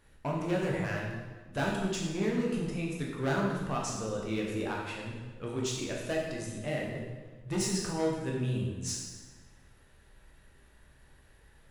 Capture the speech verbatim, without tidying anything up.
On the other hand, that which merely contains the ground of possibility of the action, of which the effect is the end, this is called the means.